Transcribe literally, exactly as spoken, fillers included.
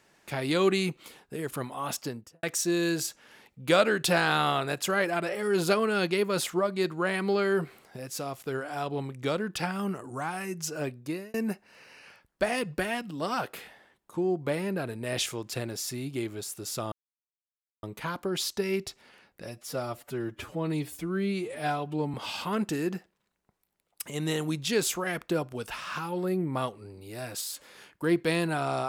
Coyote, they're from Austin, Texas. Guttertown, that's right, out of Arizona, gave us Rugged Rambler. That's off their album Guttertown Rides Again. Bad Bad Luck, cool band out of Nashville, Tennessee, gave us the song Copper State. That's off their twenty-three album Haunted. And then we just wrapped up with Howling Mountain. Yes, great band uh,